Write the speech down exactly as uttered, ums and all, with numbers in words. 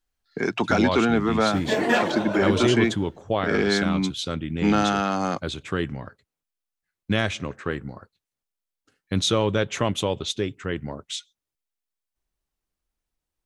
Ε, το καλύτερο είναι βέβαια σε αυτή την περίπτωση ε, να... as a trademark, national trademark. And so that trumps all the state trademarks.